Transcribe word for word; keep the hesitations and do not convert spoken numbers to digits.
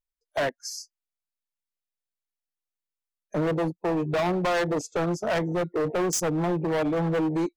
x, and it is pushed down by a distance x, the total submerged volume will be